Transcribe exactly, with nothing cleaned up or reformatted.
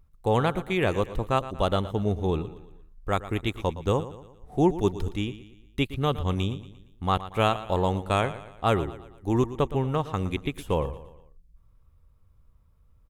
কৰ্ণাটকী ৰাগত থকা উপাদানসমূহ হ'ল প্ৰাকৃতিক শব্দ, সুৰ পদ্ধতি, তীক্ষ্ণ ধ্বনি, মাত্ৰা, অলংকাৰ, আৰু গুৰুত্বপূৰ্ণ সাংগীতিক স্বৰ।